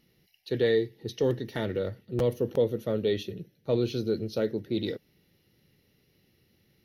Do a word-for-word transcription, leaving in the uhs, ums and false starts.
Today, Historica Canada, a not-for-profit foundation, publishes the encyclopedia.